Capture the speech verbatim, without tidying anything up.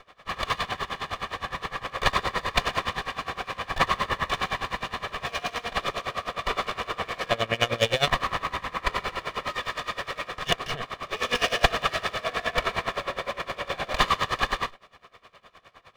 caminando ya.